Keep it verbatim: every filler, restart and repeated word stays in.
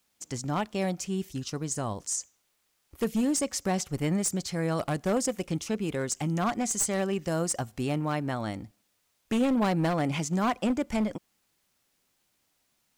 does not guarantee future results. The views expressed within this material are those of the contributors and not necessarily those of B N Y Mellon. B N Y Mellon has not independently